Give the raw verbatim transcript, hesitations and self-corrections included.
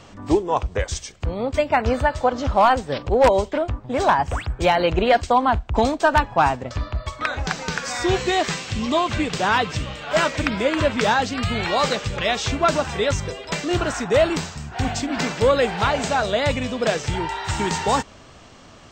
do Nordeste. Um tem camisa cor-de-rosa, o outro lilás. E a alegria toma conta da quadra. Super novidade! É a primeira viagem do Water Fresh, o Água Fresca. Lembra-se dele? O time de vôlei mais alegre do Brasil. Que o esporte